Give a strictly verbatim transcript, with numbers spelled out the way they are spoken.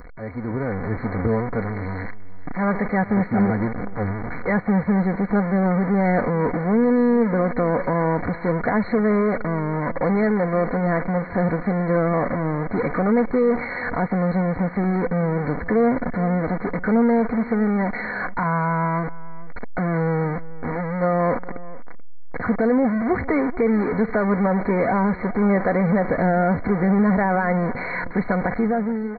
A jaký to bude? Jaký to bylo? Tady... Ale tak já si myslím, já si myslím, že to snad bylo hodně uvolněný, bylo to o prostě Lukášovi, o, o něm, nebylo to nějak moc hrocený do té ekonomiky, ale samozřejmě jsme se jí dotkli, a to hlavně do té ekonomie, který se věnuje, a um, no, chutnali mi buchty, který dostal od mamky a šetl mě tady hned uh, v průběhu nahrávání, což tam taky zazní.